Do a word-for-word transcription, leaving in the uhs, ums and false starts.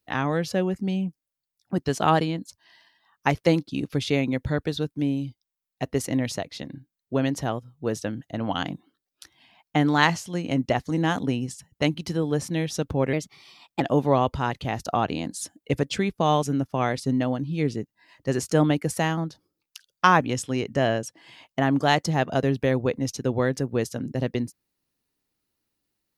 hour or so with me, with this audience. I thank you for sharing your purpose with me at this intersection, women's health, wisdom, and wine. And lastly, and definitely not least, thank you to the listeners, supporters, and overall podcast audience. If a tree falls in the forest and no one hears it, does it still make a sound? Obviously it does. And I'm glad to have others bear witness to the words of wisdom that have been